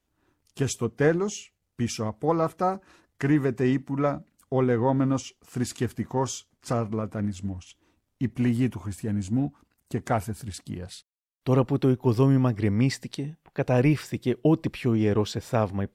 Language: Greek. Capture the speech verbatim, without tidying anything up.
Και στο τέλος, πίσω από όλα αυτά, κρύβεται ύπουλα ο λεγόμενος θρησκευτικός τσαρλατανισμός, η πληγή του χριστιανισμού και κάθε θρησκείας. Τώρα που το οικοδόμημα γκρεμίστηκε, που καταρρίφθηκε ό,τι πιο ιερό σε θαύμα